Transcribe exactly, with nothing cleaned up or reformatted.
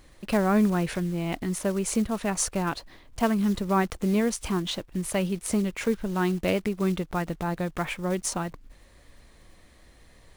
make our own way from there, and so we sent off our scout, telling him to ride to the nearest township and say he'd seen a trooper lying badly wounded by the Bargo Brush roadside.